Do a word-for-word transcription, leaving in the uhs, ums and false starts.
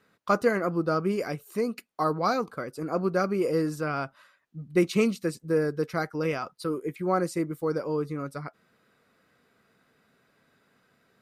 Qatar and Abu Dhabi, I think, are wild cards. And Abu Dhabi is uh, they changed the, the the track layout. So if you want to say before that, oh, you know, it's a